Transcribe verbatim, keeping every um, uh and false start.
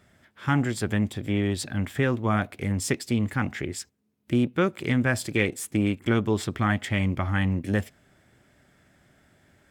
hundreds of interviews, and fieldwork in sixteen countries. The book investigates the global supply chain behind lithium.